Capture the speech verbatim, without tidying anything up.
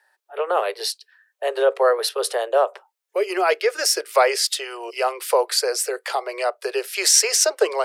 I don't know. I just ended up where I was supposed to end up. Well, you know, I give this advice to young folks as they're coming up, that if you see something like